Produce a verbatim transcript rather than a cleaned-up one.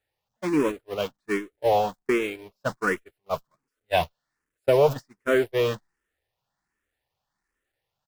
anyone can relate to of being separated from loved ones. Yeah. So obviously COVID